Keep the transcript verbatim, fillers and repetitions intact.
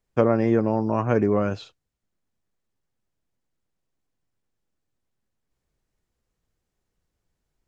Solo anillo, no, no has averiguado eso.